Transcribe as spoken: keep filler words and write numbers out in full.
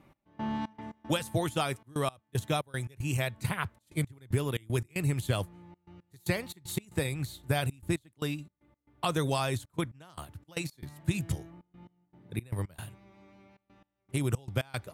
Wes Forsythe grew up discovering that he had tapped into an ability within himself to sense and see things that he physically otherwise could not, places, people that he never met. He would hold back